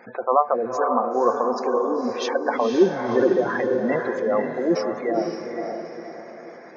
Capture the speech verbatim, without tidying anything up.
انت طلعت على جزيره مهجوره خلاص كده، ايه مفيش حد حواليك، جزيره فيها حيوانات وفيها وحوش وفيها